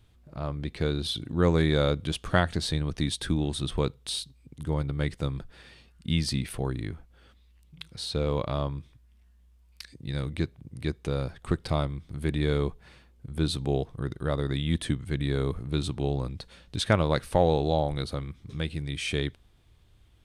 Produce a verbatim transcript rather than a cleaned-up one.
um, because really uh, just practicing with these tools is what's going to make them easy for you. So um, you know, get get the QuickTime video visible, or rather the YouTube video visible, and just kind of like follow along as I'm making these shapes.